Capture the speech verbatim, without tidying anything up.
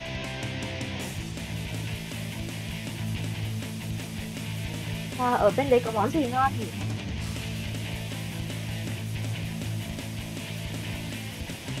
À, ở bên đấy có món gì ngon nhỉ?